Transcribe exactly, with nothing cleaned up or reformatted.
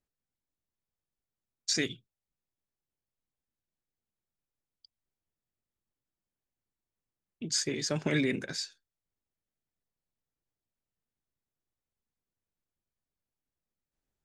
Sí, sí, son muy lindas.